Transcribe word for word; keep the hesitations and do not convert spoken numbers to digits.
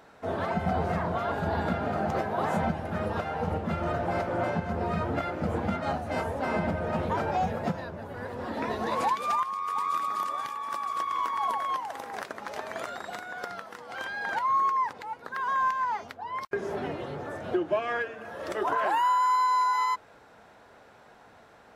Duvari McGregor.